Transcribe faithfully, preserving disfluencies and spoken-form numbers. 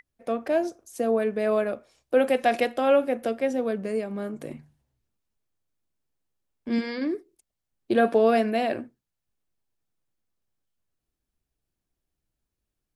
tocas se vuelve oro. Pero qué tal que todo lo que toques se vuelve diamante. Mm, Y lo puedo vender.